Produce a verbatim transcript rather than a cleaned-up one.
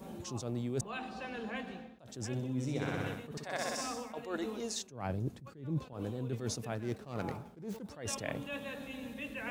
Elections on the U S such as in Louisiana or Texas. Alberta is striving to create employment and diversify the economy, but is the price tag.